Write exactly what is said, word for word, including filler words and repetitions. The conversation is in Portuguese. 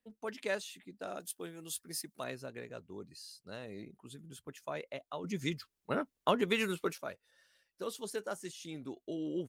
um podcast que está disponível nos principais agregadores, né? Inclusive no Spotify é áudio e vídeo, né? Áudio e vídeo no Spotify. Então, se você está assistindo ou